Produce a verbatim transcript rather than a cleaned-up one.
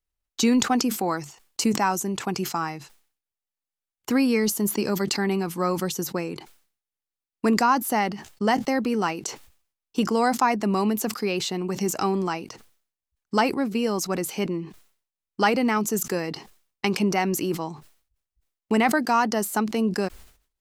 June twenty-fourth, two thousand twenty-five. Three years since the overturning of Roe versus Wade. When God said, "Let there be light," He glorified the moments of creation with His own light. Light reveals what is hidden. Light announces good and condemns evil. Whenever God does something good,